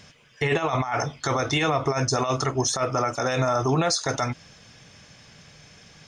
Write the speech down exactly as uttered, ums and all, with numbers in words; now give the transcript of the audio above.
Era la mar, que batia la platja a l'altre costat de la cadena de dunes que tancava.